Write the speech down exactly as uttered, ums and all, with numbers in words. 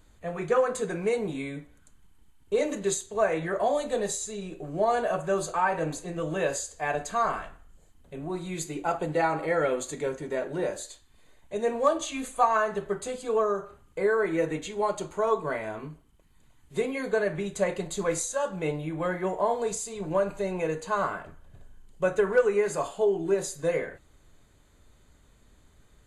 and we go into the menu, in the display, you're only going to see one of those items in the list at a time. And we'll use the up and down arrows to go through that list. And then once you find the particular area that you want to program, then you're going to be taken to a sub-menu where you'll only see one thing at a time. But there really is a whole list there.